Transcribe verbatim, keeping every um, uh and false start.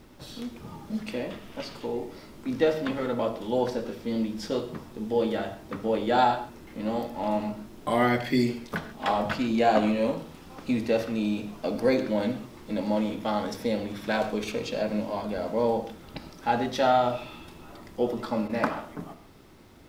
Okay, that's cool. We definitely heard about the loss that the family took. The boy, yeah, the boy, yeah, you know. Um, R I P R I P yeah, you know. He was definitely a great one in the Money Violence family, Flatbush Church Avenue, Argyle Road. How did y'all overcome that?